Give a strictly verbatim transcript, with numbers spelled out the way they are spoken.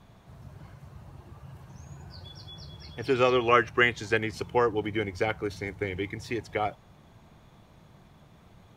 If there's other large branches that need support, we'll be doing exactly the same thing. But you can see it's got